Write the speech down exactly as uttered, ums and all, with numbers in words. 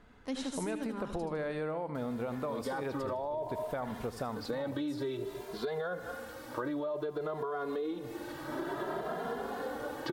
Om jag tittar på vad jag gör av med under en dag så är det typ åttiofem procent. Zambezi Zinger pretty well did the number on me.